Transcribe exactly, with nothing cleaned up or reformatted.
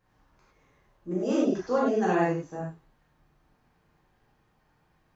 Мне никто не нравится.